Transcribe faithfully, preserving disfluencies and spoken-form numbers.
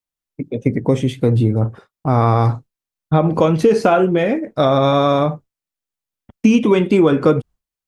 ठीक है ठीक है, कोशिश कीजिएगा। आ, हम कौन से साल में टी ट्वेंटी वर्ल्ड कप